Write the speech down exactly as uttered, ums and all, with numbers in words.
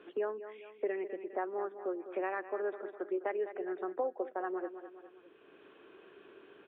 pero necesitamos pois, chegar a acordos cos propietarios que non son poucos, falamos de